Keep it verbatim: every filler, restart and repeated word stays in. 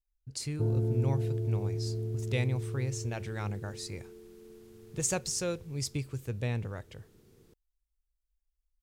two of Norfolk Noise with Daniel Frias and Adriana Garcia. This episode, we speak with the band director.